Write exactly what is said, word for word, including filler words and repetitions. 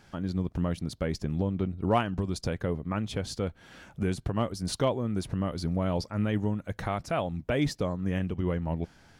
And there's another promotion that's based in London. The Wright brothers take over Manchester. There's promoters in Scotland, there's promoters in Wales, and they run a cartel based on the N W A model.